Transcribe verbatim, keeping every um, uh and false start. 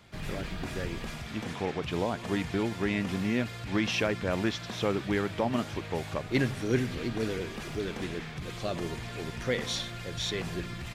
So I think it's a, you can call it what you like, rebuild, re-engineer, reshape our list so that we're a dominant football club. Inadvertently, whether whether it be the, the club or the, or the press, have said that